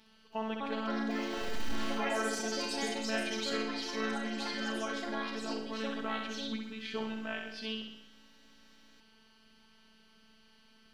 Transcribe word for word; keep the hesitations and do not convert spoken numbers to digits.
On the gun. Matching service for reviews, serialized content, Open Productions Weekly Shonen Magazine.